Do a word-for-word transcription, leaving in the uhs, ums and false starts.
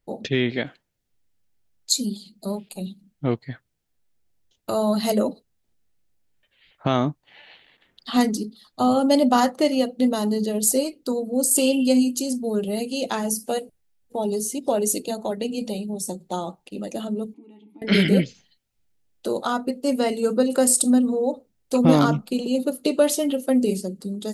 ओ, ठीक है। जी। Okay. Okay. अ, hello. हाँ। हाँ जी। अ, मैंने बात करी अपने मैनेजर से, तो वो सेम यही चीज बोल रहे हैं कि एज पर पॉलिसी पॉलिसी के अकॉर्डिंग ये नहीं हो सकता कि मतलब हम लोग पूरा रिफंड दे दे। तो आप इतने वैल्यूएबल कस्टमर हो, तो मैं हाँ। आपके लिए फिफ्टी परसेंट रिफंड दे सकती हूँ,